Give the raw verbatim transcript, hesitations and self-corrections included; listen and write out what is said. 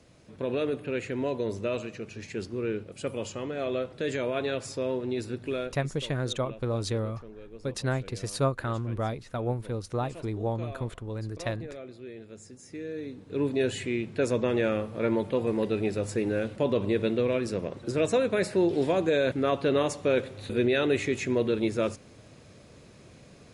Problemy, które się mogą zdarzyć, oczywiście z góry przepraszamy, ale te działania są niezwykle... Temperature has dropped below zero, but tonight it is so calm and bright that one feels delightfully warm and comfortable in the tent. Realizuje inwestycje i również i te zadania remontowe, modernizacyjne podobnie będą realizowane. Zwracamy Państwu uwagę na ten aspekt wymiany sieci modernizacji.